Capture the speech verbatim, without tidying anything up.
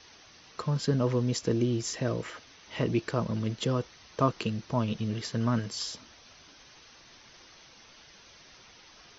Concern over Mister Lee's health had become a major talking point in recent months.